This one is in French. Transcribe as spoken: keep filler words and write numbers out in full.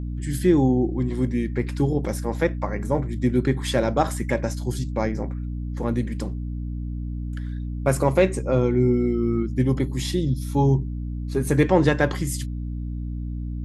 Tu fais au, au niveau des pectoraux, parce qu'en fait, par exemple, du développé couché à la barre, c'est catastrophique, par exemple, pour un débutant. Parce qu'en fait, euh, le développé couché, il faut. Ça, ça dépend déjà de ta prise. Si tu